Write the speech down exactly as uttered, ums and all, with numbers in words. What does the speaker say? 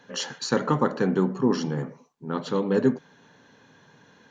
Lecz sarkofag ten był próżny, na co Meduk